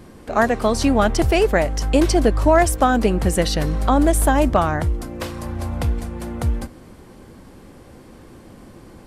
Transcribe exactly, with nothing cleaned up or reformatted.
articles you want to favorite into the corresponding position on the sidebar.